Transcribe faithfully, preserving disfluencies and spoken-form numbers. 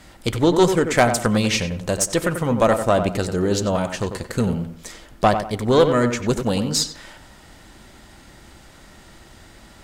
It will go through a transformation that's different from a butterfly because there is no actual cocoon, but it will emerge with wings.